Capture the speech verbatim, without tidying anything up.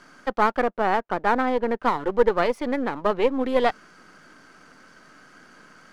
பாக்குறப்ப கதாநாயகனுக்கு அறுபது வயசுன்னு நம்பவே முடியல.